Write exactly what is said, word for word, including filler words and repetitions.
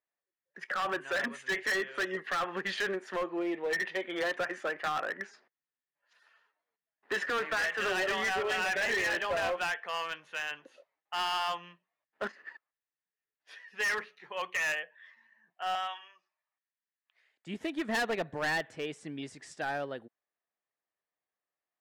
Common no, sense dictates that you probably shouldn't smoke weed while you're taking antipsychotics. This goes maybe back to the I don't, have that, maybe I don't have that common sense. Um, there we go, okay. Um, Do you think you've had, like, a Brad taste in music style, like...